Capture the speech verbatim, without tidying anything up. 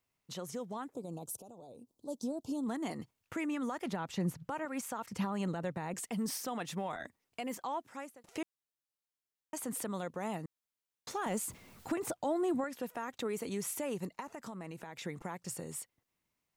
essentials you'll want for your next getaway, like European linen, premium luggage options, buttery soft Italian leather bags, and so much more. And is all priced at fifty percent less than similar brands. Plus, Quince only works with factories that use safe and ethical manufacturing practices.